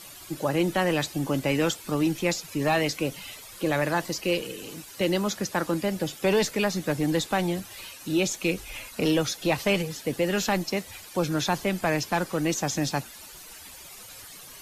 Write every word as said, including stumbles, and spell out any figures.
cuarenta de las cincuenta y dos provincias y ciudades, que, que la verdad es que tenemos que estar contentos, pero es que la situación de España y es que los quehaceres de Pedro Sánchez pues nos hacen para estar con esa sensación